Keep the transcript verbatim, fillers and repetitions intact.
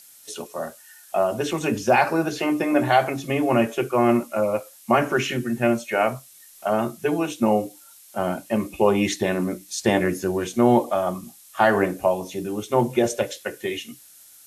so far. Uh, this was exactly the same thing that happened to me when I took on uh, my first superintendent's job. Uh, there was no uh, employee standard, standards. There was no um, hiring policy. There was no guest expectation.